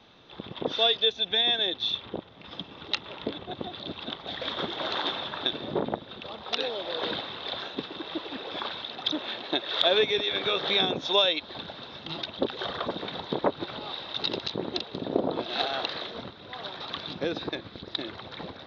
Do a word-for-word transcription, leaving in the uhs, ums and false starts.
Slight disadvantage. I think it even goes beyond slight. Uh,